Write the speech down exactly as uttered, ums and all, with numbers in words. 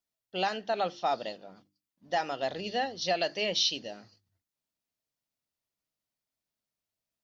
Planta l'alfàbrega; dama garrida ja la té eixida.